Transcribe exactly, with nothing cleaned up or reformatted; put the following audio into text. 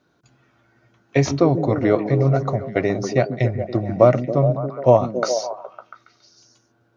Esto ocurrió en una conferencia en Dumbarton Oaks.